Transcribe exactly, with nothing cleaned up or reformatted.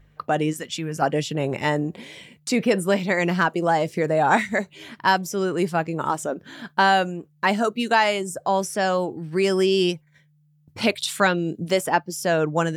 buddies that she was auditioning, and two kids later in a happy life, here they are. Absolutely fucking awesome. Um, I hope you guys also really picked from this episode one of